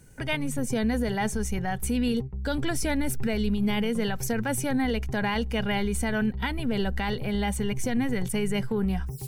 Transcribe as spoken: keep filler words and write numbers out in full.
Organizaciones de la sociedad civil, conclusiones preliminares de la observación electoral que realizaron a nivel local en las elecciones del seis de junio.